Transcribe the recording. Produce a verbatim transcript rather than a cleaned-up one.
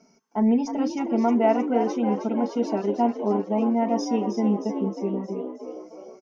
Administrazioak eman beharreko edozein informazio sarritan ordainarazi egiten dute funtzionarioek.